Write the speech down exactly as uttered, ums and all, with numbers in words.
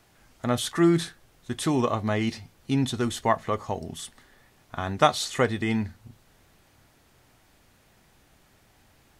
and I've screwed the tool that I've made into those spark plug holes, and that's threaded in